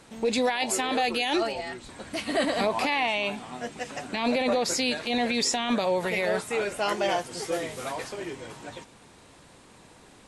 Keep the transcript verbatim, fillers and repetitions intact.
Would you ride Samba again? Oh, yeah. Okay. Now I'm going to go see, interview Samba over okay, here. Go see what Samba has to say.